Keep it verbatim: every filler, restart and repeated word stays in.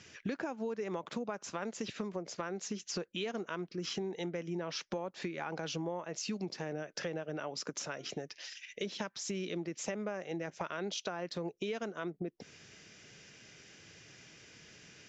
Lücker wurde im Oktober zweitausendfünfundzwanzig zur Ehrenamtlichen im Berliner Sport für ihr Engagement als Jugendtrainerin ausgezeichnet. Ich habe sie im Dezember in der Veranstaltung Ehrenamt mit